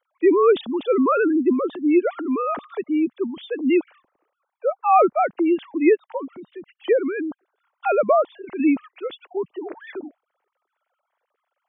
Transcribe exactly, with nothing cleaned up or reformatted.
لما يثبت المال عندي مسؤولية عن ما خديت مصنف all parties create conference chairman على باس relief trust court وخشو